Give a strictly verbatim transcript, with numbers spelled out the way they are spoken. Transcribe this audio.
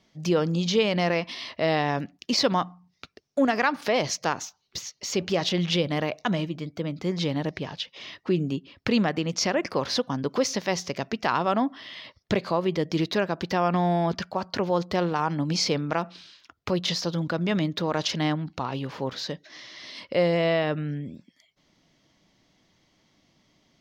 di ogni genere, eh, insomma una gran festa. Se piace il genere, a me evidentemente il genere piace, quindi prima di iniziare il corso, quando queste feste capitavano, pre-Covid addirittura capitavano tre quattro volte all'anno mi sembra, poi c'è stato un cambiamento, ora ce n'è un paio forse, ehm,